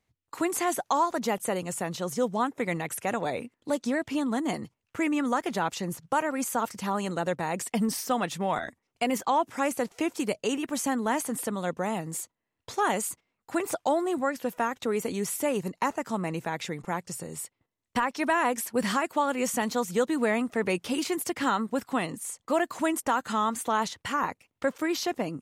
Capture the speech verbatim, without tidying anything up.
Quince has all the jet-setting essentials you'll want for your next getaway, like European linen, premium luggage options, buttery soft Italian leather bags, and so much more. And is all priced at fifty to eighty percent less than similar brands. Plus, Quince only works with factories that use safe and ethical manufacturing practices. Pack your bags with high-quality essentials you'll be wearing for vacations to come with Quince. Go to quince.com slash pack for free shipping